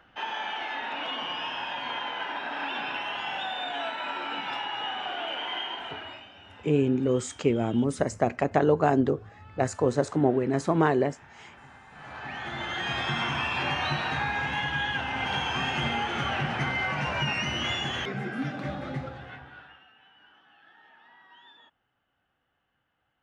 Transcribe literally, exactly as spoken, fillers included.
En los que vamos a estar catalogando las cosas como buenas o malas.